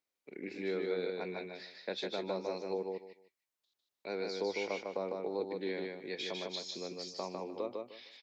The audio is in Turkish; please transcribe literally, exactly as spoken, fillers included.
üzüyor ve hani gerçekten bazen zor, evet zor şartlar olabiliyor yaşam açısından İstanbul'da.